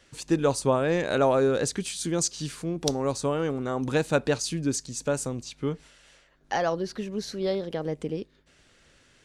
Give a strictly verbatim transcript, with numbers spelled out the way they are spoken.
Profiter de leur soirée. Alors, euh, est-ce que tu te souviens ce qu'ils font pendant leur soirée? On a un bref aperçu de ce qui se passe un petit peu. Alors, de ce que je me souviens, ils regardent la télé.